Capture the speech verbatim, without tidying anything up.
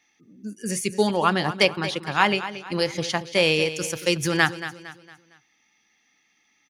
זה סיפור נורא מרתק מה שקרה לי עם רכישת תוספי תזונה.